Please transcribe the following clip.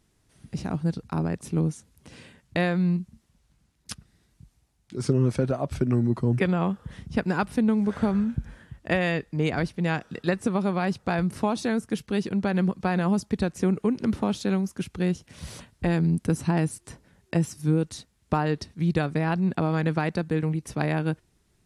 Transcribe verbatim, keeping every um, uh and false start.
Ich auch nicht arbeitslos. Ähm, Hast du noch eine fette Abfindung bekommen? Genau. Ich habe eine Abfindung bekommen. Äh, nee, aber ich bin ja, letzte Woche war ich beim Vorstellungsgespräch und bei, einem, bei einer Hospitation und einem Vorstellungsgespräch. Ähm, das heißt, es wird bald wieder werden, aber meine Weiterbildung, die zwei Jahre